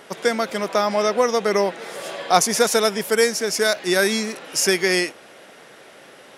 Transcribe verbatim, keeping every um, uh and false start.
Los temas que no estábamos de acuerdo, pero así se hacen las diferencias y ahí se que